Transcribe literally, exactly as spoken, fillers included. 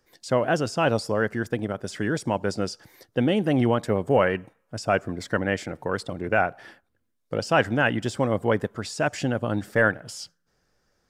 So as a side hustler, if you're thinking about this for your small business, the main thing you want to avoid, aside from discrimination, of course, don't do that. But aside from that, you just want to avoid the perception of unfairness.